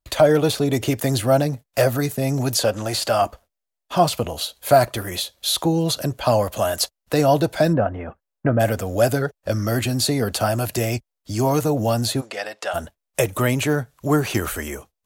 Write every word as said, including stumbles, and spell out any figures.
tirelessly to keep things running, everything would suddenly stop. Hospitals, factories, schools, and power plants, they all depend on you. No matter the weather, emergency, or time of day, you're the ones who get it done. At Grainger, we're here for you